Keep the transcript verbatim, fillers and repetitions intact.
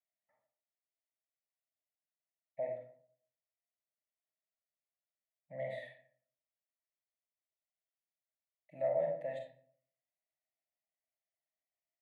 حلو. ماشي. لو انت ش-